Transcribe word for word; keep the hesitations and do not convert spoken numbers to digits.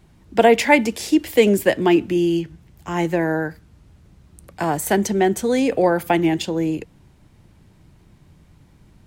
But I tried to keep things that might be either uh, sentimentally or financially